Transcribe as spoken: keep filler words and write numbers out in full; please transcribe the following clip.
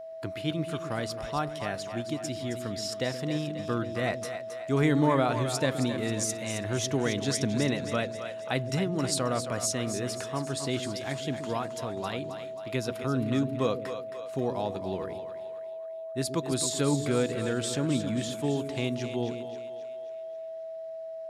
Competing for Christ podcast, we get to hear from Stephanie Burdette. You'll hear more about who Stephanie is and her story in just a minute, but I did want to start off by saying that this conversation was actually brought to light because of her new book, For All the Glory. This book was so good, and there are so many useful, tangible